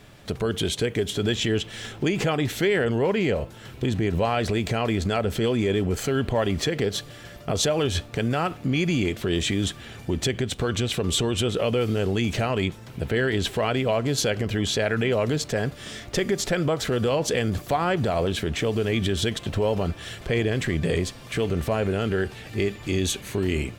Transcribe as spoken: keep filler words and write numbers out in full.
to purchase tickets to this year's Lee County Fair and Rodeo. Please be advised, Lee County is not affiliated with third-party tickets. Now, sellers cannot mediate for issues with tickets purchased from sources other than Lee County. The fair is Friday, August second through Saturday, August tenth. Tickets ten bucks for adults and five dollars for children ages six to twelve on paid entry days. Children five and under, it is free.